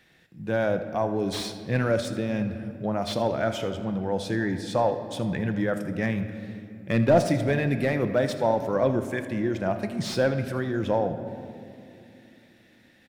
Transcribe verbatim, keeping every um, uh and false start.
that I was interested in when I saw the Astros win the World Series, saw some of the interview after the game. And Dusty's been in the game of baseball for over fifty years now. I think he's seventy-three years old.